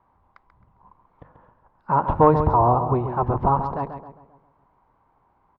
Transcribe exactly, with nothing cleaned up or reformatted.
At Voice Power we have a vast